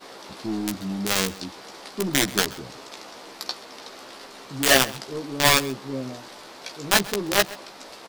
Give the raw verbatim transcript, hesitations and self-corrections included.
tools and analysis. It's going to be a great day. Yeah, it was. Uh, it also left